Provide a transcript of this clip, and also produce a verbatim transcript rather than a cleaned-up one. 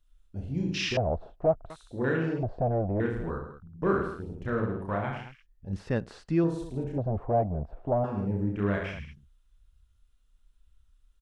A huge shell struck squarely in the center of the earthwork, burst with a terrible crash, and sent steel splinters and fragments flying in every direction.